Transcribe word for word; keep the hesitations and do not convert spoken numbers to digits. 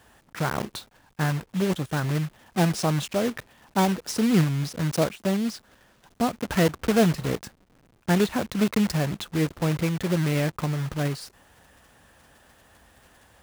drought, and water famine, and sunstroke, and simoons and such things, but the peg prevented it, and it had to be content with pointing to the mere commonplace.